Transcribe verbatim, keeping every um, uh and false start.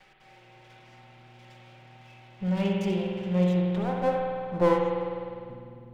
найди на ютубе босс.